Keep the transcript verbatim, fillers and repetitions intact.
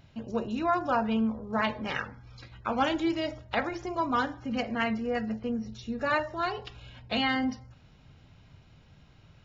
what you are loving right now. I want to do this every single month to get an idea of the things that you guys like, and